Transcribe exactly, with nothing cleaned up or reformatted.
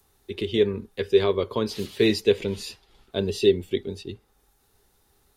the coherent if they have a constant phase difference and the same frequency.